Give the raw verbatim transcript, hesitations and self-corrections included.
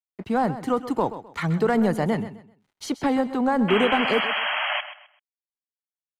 발표한 트로트곡 당돌한 여자는 십팔 년 동안 노래방 애